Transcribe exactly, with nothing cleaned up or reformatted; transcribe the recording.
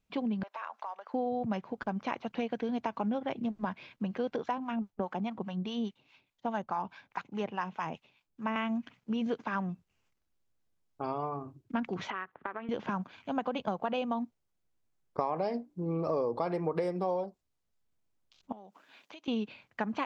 Chung thì người ta cũng có mấy khu mấy khu cắm trại cho thuê các thứ, người ta có nước đấy, nhưng mà mình cứ tự giác mang đồ cá nhân của mình đi. Xong rồi có đặc biệt là phải mang pin dự phòng, Ờ, mang củ sạc và banh dự phòng. Nhưng mày có định ở qua đêm không? có đấy. Ừ, ở qua đêm một đêm thôi. Ồ, thế thì cắm trại